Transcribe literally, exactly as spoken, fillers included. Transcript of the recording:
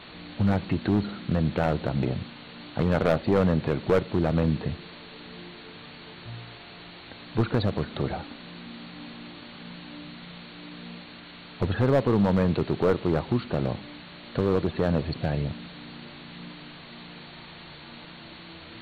una actitud mental también. Hay una relación entre el cuerpo y la mente. Busca esa postura. Observa por un momento tu cuerpo y ajústalo, todo lo que sea necesario.